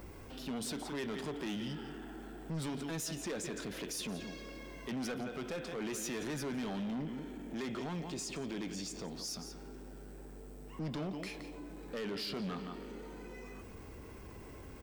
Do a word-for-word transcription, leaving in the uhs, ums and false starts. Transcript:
qui ont secoué notre pays nous ont incités à cette réflexion et nous avons peut-être laissé résonner en nous les grandes questions de l'existence. Où donc est le chemin ?